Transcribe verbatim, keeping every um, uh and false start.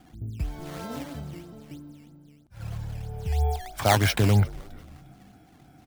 Fragestellung